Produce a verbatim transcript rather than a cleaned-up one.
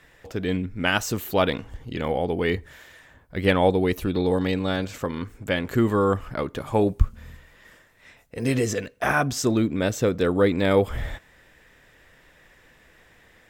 resulted in massive flooding, you know, all the way, again, all the way through the Lower Mainland from Vancouver out to Hope. And it is an absolute mess out there right now.